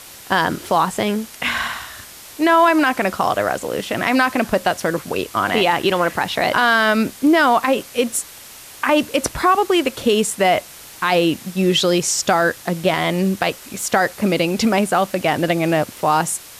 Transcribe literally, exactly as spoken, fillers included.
um, flossing? No, I'm not going to call it a resolution. I'm not going to put that sort of weight on it. Yeah, you don't want to pressure it. Um, no, I it's I it's probably the case that I usually start again by start committing to myself again that I'm going to floss